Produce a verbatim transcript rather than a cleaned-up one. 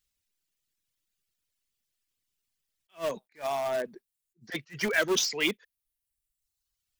Oh god. Like, did you ever sleep?